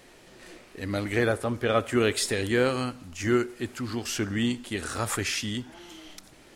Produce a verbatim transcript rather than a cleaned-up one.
Et malgré la température extérieure, Dieu est toujours celui qui rafraîchit